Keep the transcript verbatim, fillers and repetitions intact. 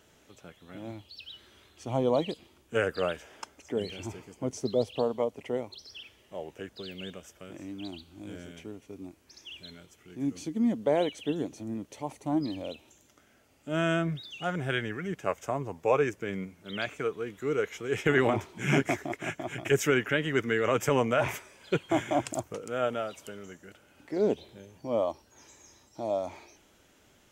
We'll take it right yeah. now. So how you like it? Yeah, great. It's great. Fantastic, isn't What's it? the best part about the trail? Oh, the people you meet, I suppose. Amen. That yeah. is the truth, isn't it? Yeah, no, it's pretty cool. So give me a bad experience. I mean, a tough time you had. Um, I haven't had any really tough times. My body's been immaculately good, actually. Everyone gets really cranky with me when I tell them that. But no, no, it's been really good. Good. Yeah. Well, uh,